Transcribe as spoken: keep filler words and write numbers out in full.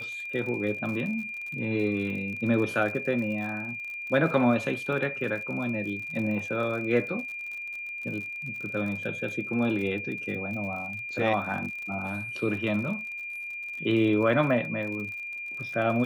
que jugué también. Eh, y me gustaba que tenía, bueno, como esa historia que era como en el en ese gueto. El, el protagonista es así como el gueto y que, bueno, va sí. trabajando, va surgiendo. Y bueno, me, me gustaba mucho.